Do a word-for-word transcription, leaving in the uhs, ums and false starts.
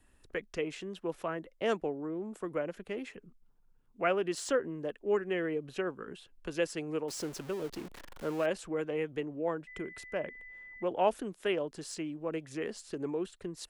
expectations will find ample room for gratification. While it is certain that ordinary observers, possessing little sensibility, unless where they have been warned to expect, will often fail to see what exists in the most conspicuous